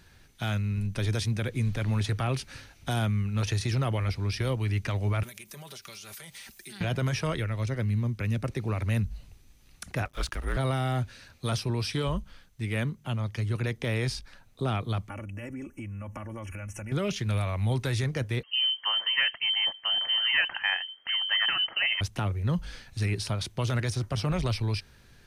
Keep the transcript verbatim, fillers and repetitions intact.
en targetes inter, intermunicipals, um, no sé si és una bona solució. Vull dir que el govern aquí té moltes coses a fer. I mm. amb això hi ha una cosa que a mi m'emprenya particularment, que, que la, la solució, diguem, en el que jo crec que és la, la part dèbil, i no parlo dels grans tenidors, sinó de la molta gent que té estalvi, no? És a dir, se'ls posen aquestes persones la solució